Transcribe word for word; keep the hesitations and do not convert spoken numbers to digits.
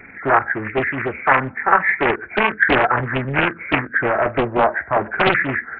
Glasses. This is a fantastic feature and unique feature of the Watch Pod cases